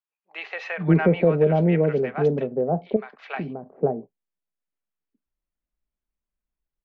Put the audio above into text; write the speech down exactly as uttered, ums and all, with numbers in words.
Dice ser buen amigo, ser buen de, los amigo de los miembros de Bastet y McFly.